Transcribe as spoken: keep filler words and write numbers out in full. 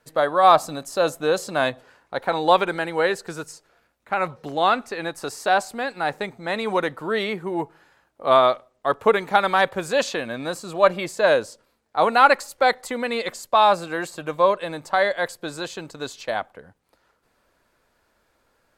by Ross, and it says this, and I, I kind of love it in many ways because it's kind of blunt in its assessment, and I think many would agree who uh, are put in kind of my position, and this is what he says. I would not expect too many expositors to devote an entire exposition to this chapter.